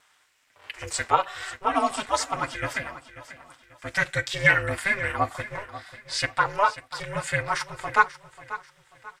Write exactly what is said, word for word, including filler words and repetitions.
Je ne sais pas. Moi, le recrutement, c'est pas moi qui le fais. Peut-être que Kylian le fait, mais le recrutement, c'est pas moi qui le fais. Moi, je comprends pas.